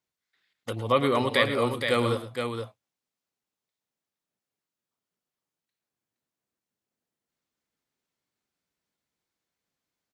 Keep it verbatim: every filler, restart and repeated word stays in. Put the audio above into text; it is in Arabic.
ده الموضوع بيبقى متعب أوي في الجو ده الجو ده.